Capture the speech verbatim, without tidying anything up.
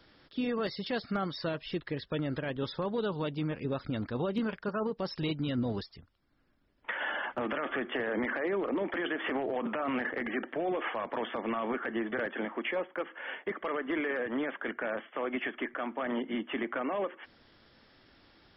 Киева сейчас нам сообщит корреспондент «Радио Свобода» Владимир Ивахненко. Владимир, каковы последние новости? Здравствуйте, Михаил. Ну, прежде всего, о данных экзит-полов, опросов на выходе избирательных участков. Их проводили несколько социологических компаний и телеканалов.